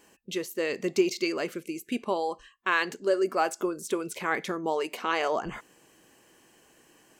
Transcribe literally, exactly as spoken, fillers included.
just the, the day-to-day life of these people. And Lily Gladstone's character, Molly Kyle, and her